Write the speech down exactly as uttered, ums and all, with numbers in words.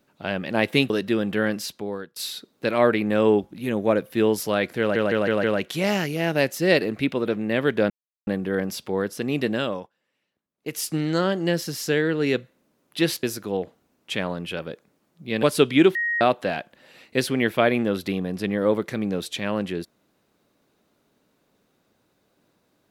Um, and I think that do endurance sports that already know, you know, what it feels like, they're like, they're like, they're like, they're like, yeah, yeah, that's it. And people that have never done endurance sports, they need to know it's not necessarily a just physical challenge of it. You know, what's so beautiful about that is when you're fighting those demons and you're overcoming those challenges,